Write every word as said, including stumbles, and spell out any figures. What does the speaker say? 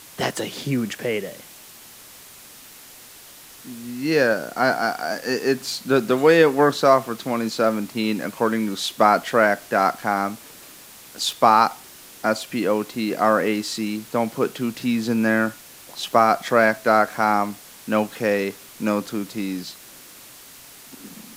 that's a huge payday. Yeah, I, I, it's the the way it works out for twenty seventeen, according to Spot Track dot com. Spot, S P O T R A C. Don't put two T's in there. Spot Track dot com. No K, no two T's.